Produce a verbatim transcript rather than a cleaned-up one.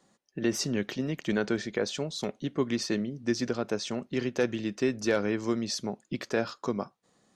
Les signes cliniques d'une intoxication sont hypoglycémie, déshydratation, irritabilité, diarrhée, vomissements, ictère, coma.